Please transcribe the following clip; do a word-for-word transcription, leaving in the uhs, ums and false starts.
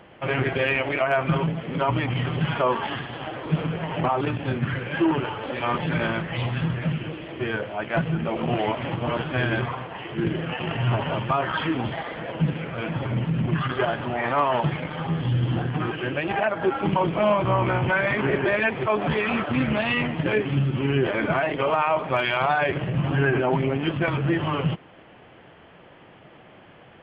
Every day, and we don't have no, you know what I mean? So, by listening to it, you know what I'm saying? Yeah, I got to know more, you know what I'm saying? Yeah. About you and what you got going on. And man, you gotta put some more songs on there, man. Hey, man, that's supposed to be easy, man. Yeah. And I ain't gonna lie, I was like, alright. You know, when you tell people.